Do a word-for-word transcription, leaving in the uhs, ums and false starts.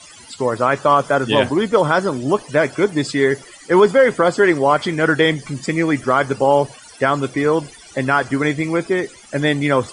scores. I thought that as yeah. well. Louisville hasn't looked that good this year. It was very frustrating watching Notre Dame continually drive the ball down the field and not do anything with it. And then, you know,